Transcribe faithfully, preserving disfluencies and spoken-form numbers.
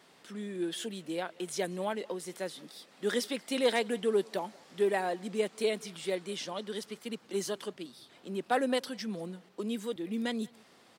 plus solidaire et dire non aux États-Unis, de respecter les règles de l'OTAN, de la liberté individuelle des gens et de respecter les, les autres pays. Il n'est pas le maître du monde au niveau de l'humanité.